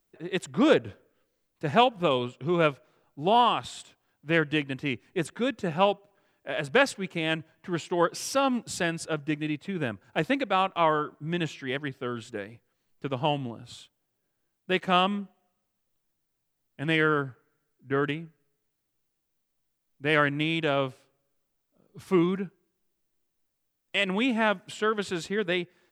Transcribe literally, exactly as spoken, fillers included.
It's good to help those who have lost their dignity. It's good to help as best we can to restore some sense of dignity to them. I think about our ministry every Thursday to the homeless. They come and they are dirty. They are in need of food. And we have services here. They